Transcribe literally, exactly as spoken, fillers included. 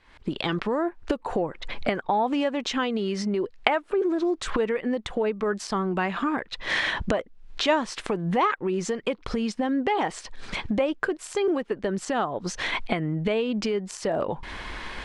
The emperor, the court, and all the other Chinese knew every little twitter in the toy bird song by heart. But just for that reason, it pleased them best. They could sing with it themselves, and they did so.